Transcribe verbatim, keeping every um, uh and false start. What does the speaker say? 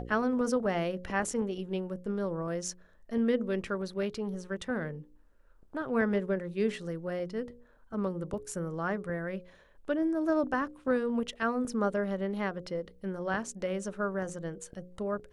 Alan was away, passing the evening with the Milroys, and Midwinter was waiting his return. Not where Midwinter usually waited, among the books in the library, but in the little back room which Alan's mother had inhabited in the last days of her residence at Thorpe